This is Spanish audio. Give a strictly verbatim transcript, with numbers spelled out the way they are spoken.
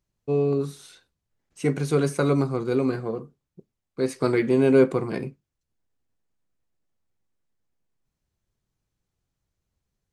siempre suele estar lo mejor de lo mejor, pues cuando hay dinero de por medio.